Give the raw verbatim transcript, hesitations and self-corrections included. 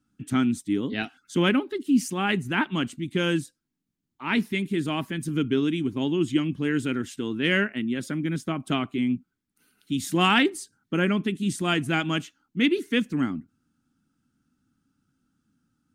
ton steal. Yeah. So I don't think he slides that much because I think his offensive ability with all those young players that are still there, and yes, I'm going to stop talking, he slides, but I don't think he slides that much. Maybe fifth round.